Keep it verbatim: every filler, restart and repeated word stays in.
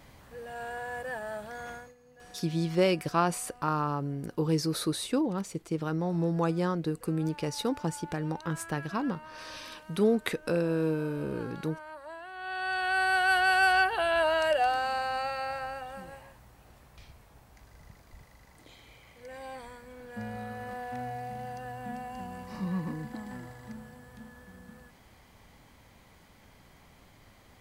qui vivait grâce à, aux réseaux sociaux. Hein, c'était vraiment mon moyen de communication, principalement Instagram. Donc, euh, donc